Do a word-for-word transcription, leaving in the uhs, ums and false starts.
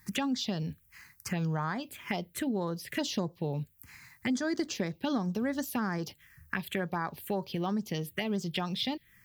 the junction. Turn right, head towards Kashopo. Enjoy the trip along the riverside. After about four kilometers, there is a junction,